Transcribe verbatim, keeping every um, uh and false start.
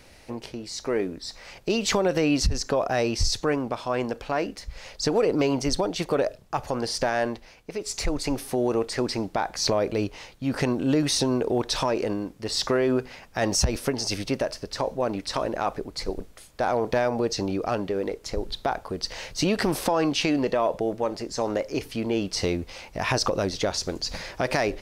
key screws. Each one of these has got a spring behind the plate, so what it means is once you've got it up on the stand, if it's tilting forward or tilting back slightly, you can loosen or tighten the screw, and say for instance if you did that to the top one, you tighten it up, it will tilt down downwards, and you undo and it tilts backwards. So you can fine tune the dartboard once it's on there if you need to. It has got those adjustments. Okay,